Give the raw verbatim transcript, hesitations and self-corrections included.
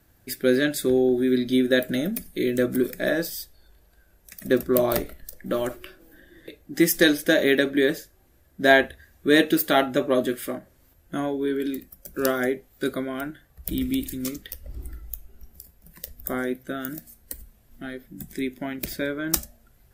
is present, so we will give that name A W S deploy dot. This tells the A W S that where to start the project from. Now we will write the command E B init Python three point seven